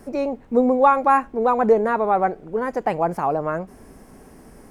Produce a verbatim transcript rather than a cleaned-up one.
จริงมึงมึงว่างปะมึงว่างมาเดือนหน้าประมาณวันกูน่าจะแต่งวันเสาร์แหละมั้ง